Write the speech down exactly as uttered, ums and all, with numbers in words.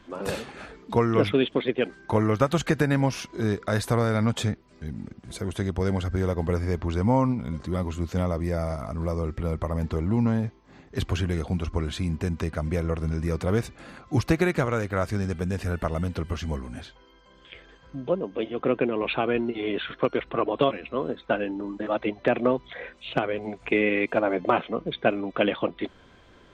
Vale. Con los, a su disposición. Con los datos que tenemos eh, a esta hora de la noche, eh, sabe usted que Podemos ha pedido la comparecencia de Puigdemont, el Tribunal Constitucional había anulado el pleno del Parlamento del lunes, es posible que Juntos por el Sí intente cambiar el orden del día otra vez. ¿Usted cree que habrá declaración de independencia en el Parlamento el próximo lunes? Bueno, pues yo creo que no lo saben ni sus propios promotores, ¿no? Están en un debate interno, saben que cada vez más, ¿no? Están en un callejón